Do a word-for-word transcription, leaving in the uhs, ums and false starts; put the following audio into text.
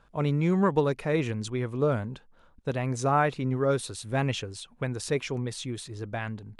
On innumerable occasions we have learned that anxiety neurosis vanishes when the sexual misuse is abandoned.